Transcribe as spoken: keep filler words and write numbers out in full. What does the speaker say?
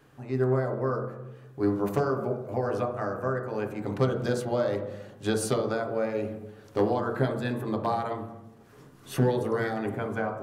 Either way will work. We prefer horizontal or vertical if you can put it this way, just so that way the water comes in from the bottom, swirls around and comes out